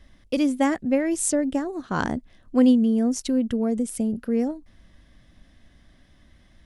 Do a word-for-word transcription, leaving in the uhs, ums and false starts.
It is that very Sir Galahad, when he kneels to adore the Saint Grail.